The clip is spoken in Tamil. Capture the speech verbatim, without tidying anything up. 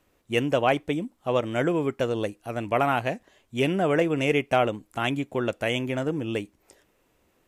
எந்த வாய்ப்பையும் அவர் நழுவ விட்டதில்லை. அதன் பலனாக என்ன விளைவு நேரிட்டாலும் தாங்கிக் கொள்ள தயங்கினதும் இல்லை.